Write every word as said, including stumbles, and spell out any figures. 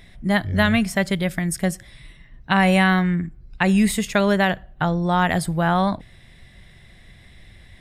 That yeah. that makes such a difference, because I um I used to struggle with that a lot as well.